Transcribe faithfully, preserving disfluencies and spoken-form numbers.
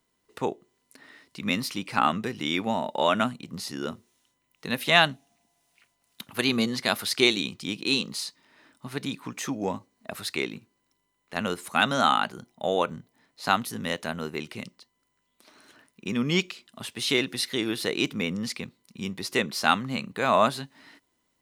på. De menneskelige kampe lever og ånder i den sider. Den er fjern, fordi mennesker er forskellige, de er ikke ens, og fordi kulturer er forskellige. Der er noget fremmedartet over den, samtidig med at der er noget velkendt. En unik og speciel beskrivelse af et menneske i en bestemt sammenhæng gør også,